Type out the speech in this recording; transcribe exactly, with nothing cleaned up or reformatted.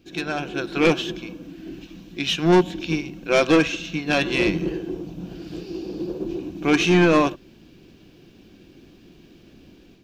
Wszystkie nasze troski i smutki, radości i nadzieje. Prosimy o